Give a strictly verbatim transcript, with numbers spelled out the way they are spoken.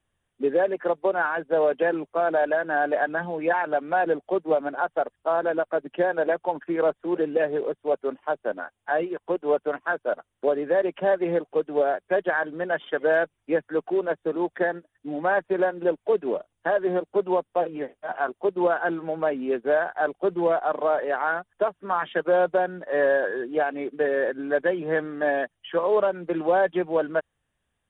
لذلك ربنا عز وجل قال لنا لأنه يعلم ما للقدوة من أثر، قال لقد كان لكم في رسول الله أسوة حسنة، أي قدوة حسنة. ولذلك هذه القدوة تجعل من الشباب يسلكون سلوكا مماثلا للقدوة. هذه القدوة الطيبة، القدوة المميزة، القدوة الرائعة تصنع شبابا يعني لديهم شعورا بالواجب والمسؤولية